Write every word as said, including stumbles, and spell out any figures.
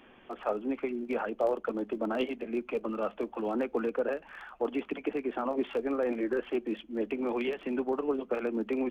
सार्वजनिक की high power committee बनाई ही दिल्ली के बंद रास्ते को खुलवाने को लेकर है। और जिस तरीके से किसानों की सेकंड लाइन लीडरशिप इस मीटिंग में हुई है, सिंधु बॉर्डर पर जो पहले मीटिंग हुई